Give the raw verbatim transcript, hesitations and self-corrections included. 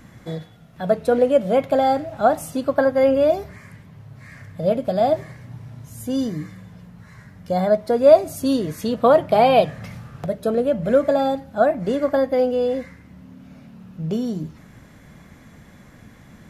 अब बच्चों हम लेंगे रेड कलर और सी को कलर करेंगे। रेड कलर सी, क्या है बच्चों ये सी, सी फॉर कैट। बच्चों हम लेंगे ब्लू कलर और डी को कलर करेंगे। डी,